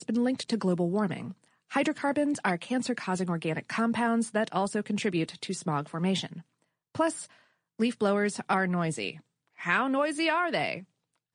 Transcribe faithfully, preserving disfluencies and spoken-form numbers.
been linked to global warming. Hydrocarbons are cancer-causing organic compounds that also contribute to smog formation. Plus, leaf blowers are noisy. How noisy are they?